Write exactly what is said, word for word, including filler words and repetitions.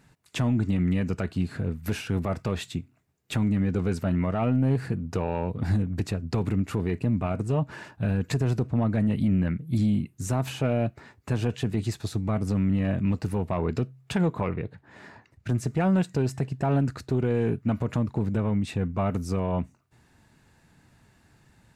ciągnie mnie do takich wyższych wartości. Ciągnie mnie do wyzwań moralnych, do bycia dobrym człowiekiem bardzo, czy też do pomagania innym. I zawsze te rzeczy w jakiś sposób bardzo mnie motywowały do czegokolwiek. Pryncypialność to jest taki talent, który na początku wydawał mi się bardzo